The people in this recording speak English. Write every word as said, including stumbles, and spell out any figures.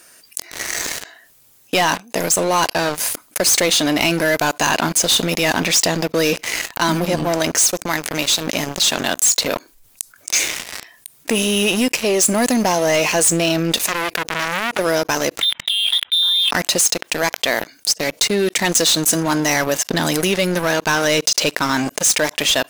Yeah, there was a lot of frustration and anger about that on social media, understandably. Um, mm-hmm. We have more links with more information in the show notes, too. The U K's Northern Ballet has named Federico Bonelli the Royal Ballet Artistic Director. So there are two transitions in one there, with Bonelli leaving the Royal Ballet to take on this directorship.